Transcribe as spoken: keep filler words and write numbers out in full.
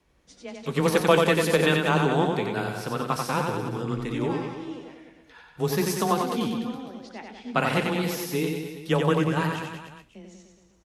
O que você pode ter experimentado ontem, na semana passada ou no ano anterior. Vocês estão aqui para reconhecer que a humanidade